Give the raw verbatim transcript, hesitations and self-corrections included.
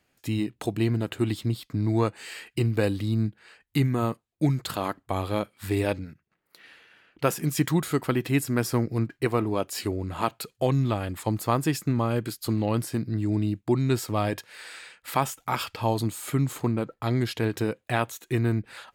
die Probleme natürlich nicht nur in Berlin immer untragbarer werden. Das Institut für Qualitätsmessung und Evaluation hat online vom zwanzigsten Mai bis zum neunzehnten Juni bundesweit fast achttausendfünfhundert angestellte ÄrztInnen